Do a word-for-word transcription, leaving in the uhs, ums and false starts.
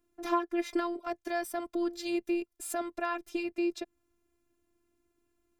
तथा कृष्णौ अत्र सम्पूज्येति सम्प्रार्थ्येति च